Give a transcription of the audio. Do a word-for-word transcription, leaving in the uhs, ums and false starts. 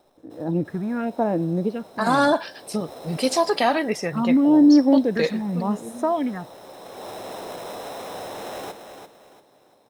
あの、首輪から抜けちゃって。ああ、そう、抜けちゃう時あるんですよね、た結構、まにほんと、スポって。私もう真っ青にな